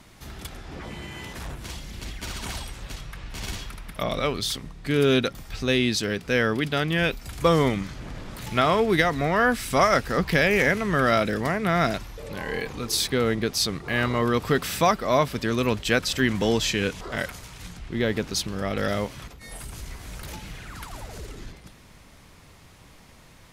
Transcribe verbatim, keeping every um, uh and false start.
Oh, that was some good plays right there. Are we done yet? Boom. No, we got more? Fuck. Okay, and a Marauder. Why not? Alright, let's go and get some ammo real quick. Fuck off with your little Jetstream bullshit. Alright, we gotta get this Marauder out.